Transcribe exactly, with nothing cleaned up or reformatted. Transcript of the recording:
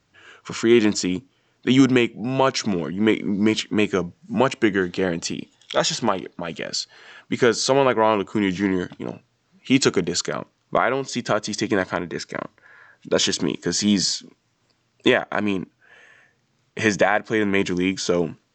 for free agency, then you would make much more. You make make, make a much bigger guarantee. That's just my my guess. Because someone like Ronald Acuna Junior, you know, he took a discount. But I don't see Tatis taking that kind of discount. That's just me. Because he's, yeah, I mean, his dad played in the major league, so